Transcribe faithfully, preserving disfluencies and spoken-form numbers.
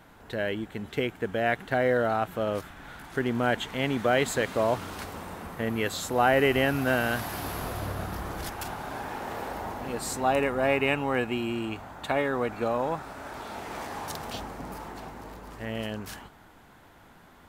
Uh, you can take the back tire off of pretty much any bicycle and you slide it in the you slide it right in where the tire would go, and